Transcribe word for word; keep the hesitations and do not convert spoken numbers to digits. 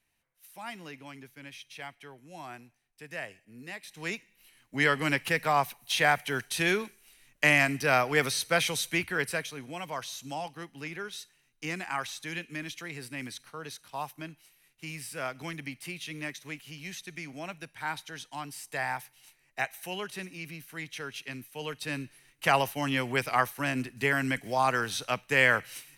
finally going to finish chapter one today. Next week, we are going to kick off chapter two, and uh, we have a special speaker. It's actually one of our small group leaders in our student ministry. His name is Curtis Kaufman. He's uh, going to be teaching next week. He used to be one of the pastors on staff at Fullerton E V Free Church in Fullerton, California, with our friend Darren McWaters up there.